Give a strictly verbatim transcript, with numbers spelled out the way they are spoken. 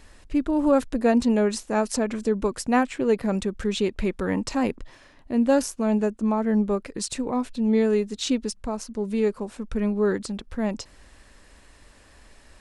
People who have begun to notice the outside of their books naturally come to appreciate paper and type, and thus learn that the modern book is too often merely the cheapest possible vehicle for putting words into print.